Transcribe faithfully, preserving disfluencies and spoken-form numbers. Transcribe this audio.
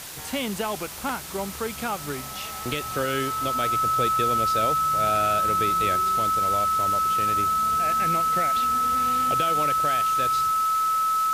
Tens Albert Park Grand Prix coverage. Get through, not make a complete deal of myself. Uh, it'll be yeah, it's once in a lifetime opportunity. Uh, and not crash. I don't want to crash. That's